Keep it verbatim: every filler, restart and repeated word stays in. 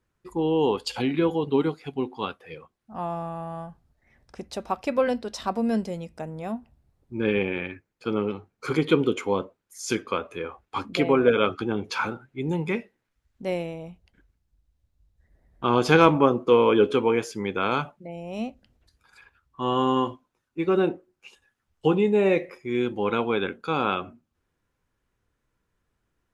그리고 자려고 노력해 볼 것 같아요. 아, 그쵸. 바퀴벌레는 또 잡으면 되니깐요. 네. 저는 그게 좀 더 좋았을 것 같아요. 네. 바퀴벌레랑 그냥 자 있는 게? 네. 어, 제가 한번 또 여쭤보겠습니다. 네. 어, 이거는 본인의 그 뭐라고 해야 될까?